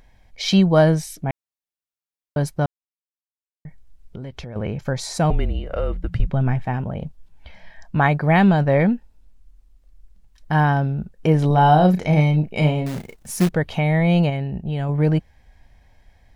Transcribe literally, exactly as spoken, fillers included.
She was my was the literally for so many of the people in my family. My grandmother um, is loved and and super caring and, you know, really